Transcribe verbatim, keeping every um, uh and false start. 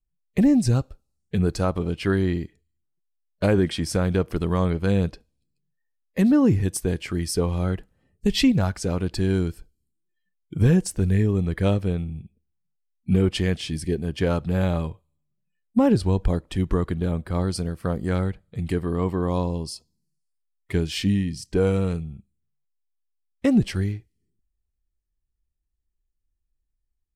and ends up in the top of a tree. I think she signed up for the wrong event. And Millie hits that tree so hard that she knocks out a tooth. That's the nail in the coffin. No chance she's getting a job now. Might as well park two broken down cars in her front yard and give her overalls. 'Cause she's done. In the tree,